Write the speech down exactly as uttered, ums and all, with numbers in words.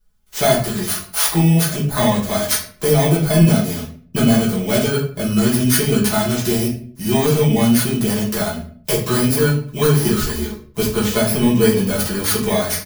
Factory, school, and power plant, they all depend on you. No matter the weather, emergency, or time of day, you're the ones who get it done. At Grainger, we're here for you with professional grade industrial supplies.